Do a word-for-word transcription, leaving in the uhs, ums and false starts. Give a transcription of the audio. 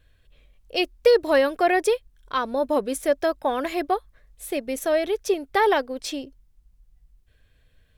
ଏତେ ଭୟଙ୍କର ଯେ ଆମ ଭବିଷ୍ୟତ କ'ଣ ହେବ, ସେ ବିଷୟରେ ଚିନ୍ତା ଲାଗୁଛି।